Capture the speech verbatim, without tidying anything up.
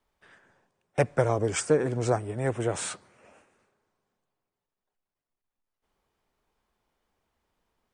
Hep beraber işte elimizden geleni yapacağız.